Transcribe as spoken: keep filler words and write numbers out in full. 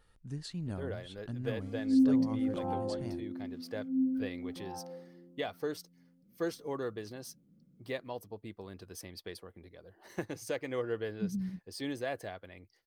This he knows. Third item, that, that then is like to me like the one-two kind of step thing, which is, yeah, first, first order of business, get multiple people into the same space working together. Second order of business, mm-hmm. as soon as that's happening,